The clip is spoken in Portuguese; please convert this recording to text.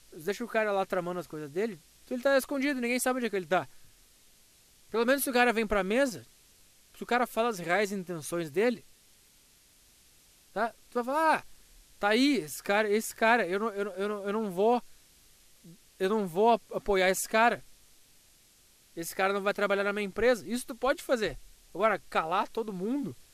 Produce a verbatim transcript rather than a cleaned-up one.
deixa o cara lá tramando as coisas dele, então ele tá escondido, ninguém sabe onde é que ele tá. Pelo menos se o cara vem pra mesa, se o cara fala as reais intenções dele, tá? Tu vai falar, ah, tá aí, esse cara, esse cara, eu não, eu não, eu não, eu não vou, eu não vou apoiar esse cara. Esse cara não vai trabalhar na minha empresa. Isso tu pode fazer. Agora, calar todo mundo,